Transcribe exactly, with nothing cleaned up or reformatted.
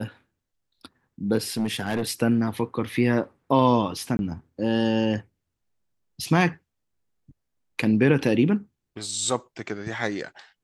بس مش عارف، استنى افكر فيها. اه استنى آه اسمها كانبيرا تقريبا. بالظبط كده، دي حقيقة.